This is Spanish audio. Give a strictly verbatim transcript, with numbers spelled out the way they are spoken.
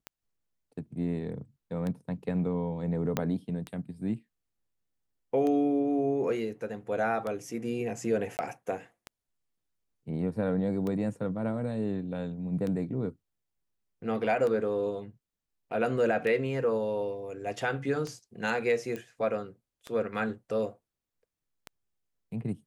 Que de momento están quedando en Europa League y no en Champions League. Uh, oye, esta temporada para el City ha sido nefasta. Y o sea, lo único que podrían salvar ahora es la- el Mundial de Clubes. No, claro, pero hablando de la Premier o la Champions, nada que decir, fueron súper mal todo. ¿Quién crees